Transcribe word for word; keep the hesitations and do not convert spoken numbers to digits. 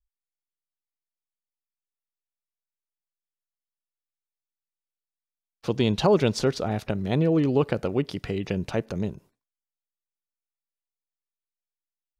For the intelligence certs, I have to manually look at the wiki page and type them in.